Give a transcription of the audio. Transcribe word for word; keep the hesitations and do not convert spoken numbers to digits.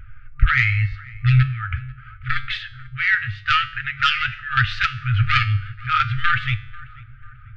Praise the Lord. Folks, we are to stop and acknowledge for ourselves as well God's mercy.